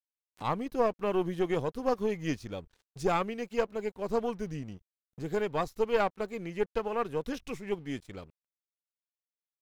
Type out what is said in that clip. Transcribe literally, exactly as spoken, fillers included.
আমি তো আপনার অভিযোগে হতবাক হয়ে গিয়েছিলাম যে আমি নাকি আপনাকে কথা বলতে দিইনি, যেখানে বাস্তবে আপনাকে নিজেরটা বলার যথেষ্ট সুযোগ দিয়েছিলাম।